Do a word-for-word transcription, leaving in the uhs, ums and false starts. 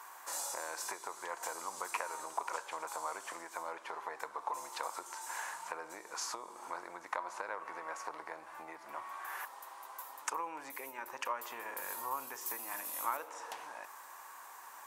ስቴት ኦፍ ዘ አርት አይደለም በቂ አይደለም ቁጥራቸው ለተማሪዎች ሁሉ የተማሪዎች ወርፋ የተበቁ ነው የሚጫወቱት ስለዚህ እሱ ሙዚቃ መሳሪያ ሁሉ ጊዜ የሚያስፈልገን ኒድ ነው ጥሩ ሙዚቀኛ ተጫዋች በሆን ደስተኛ ነኝ ማለት